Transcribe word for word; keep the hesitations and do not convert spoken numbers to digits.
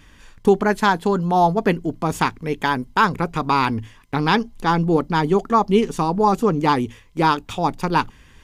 ถูกประชาชนมองว่าเป็นอุปสรรคในการตั้งรัฐบาลดังนั้นการโหวตนายกรอบนี้สวส่วนใหญ่อยากถอดฉลัก